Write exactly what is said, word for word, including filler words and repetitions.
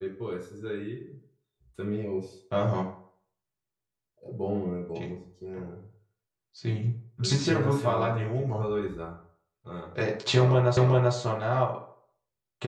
Falei, pô, esses aí também ouço. Aham. É bom, mano, é bom. Musiquinha. Sim. Não sei se você já ouviu falar de uma. Valorizar. Ah. É, tinha uma, uma nacional